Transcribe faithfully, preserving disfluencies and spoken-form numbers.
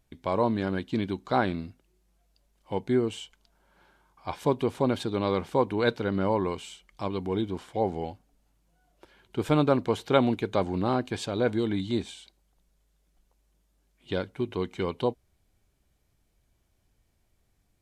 η παρόμοια με εκείνη του Κάιν, ο οποίος αφότου εφώνευσε τον αδερφό του έτρεμε όλος από τον πολύ του φόβο. Του φαίνονταν πως τρέμουν και τα βουνά και σαλεύει όλη η γης. Για τούτο και ο τόπος